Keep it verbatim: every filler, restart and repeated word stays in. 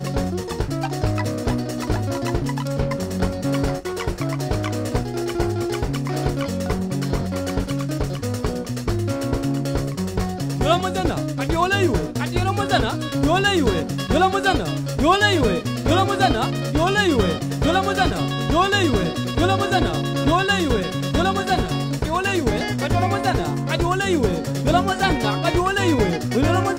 Yolamazana, Adiola you, Adiolamazana, Yola you, Yolamazana, Yola you, Yolamazana, Yola you, Yolamazana, Yola you, Yolamazana, Yola you, Yolamazana, Yola you, Adiolamazana, Adiola you, Yolamazana, Adiola you, Yolamazana.